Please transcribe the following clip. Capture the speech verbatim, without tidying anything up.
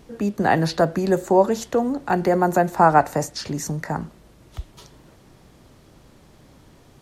bieten eine stabile Vorrichtung, an der man sein Fahrrad festschließen kann.